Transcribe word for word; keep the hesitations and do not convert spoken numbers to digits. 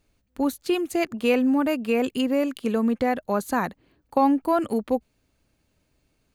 ᱯᱩᱪᱷᱤᱢ ᱥᱮᱪ ᱜᱮᱞᱢᱚᱲᱮᱼᱜᱮᱞᱤᱨᱟᱹᱞ ᱠᱤᱞᱳᱢᱤᱴᱟᱨ ᱚᱥᱟᱨ ᱠᱳᱝᱠᱚᱱ ᱩᱯᱚᱠᱩᱞ